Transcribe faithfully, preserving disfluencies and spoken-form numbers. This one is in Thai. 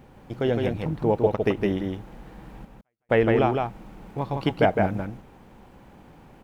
นี่ก็ยังเห็นทำตัวปกติดีไปรู้ล่ะว่าเขาคิดแบบนั้น